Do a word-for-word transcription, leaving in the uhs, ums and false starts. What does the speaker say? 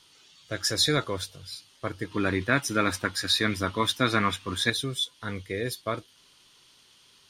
Taxació de costes: particularitats de les taxacions de costes en els processos en què és part.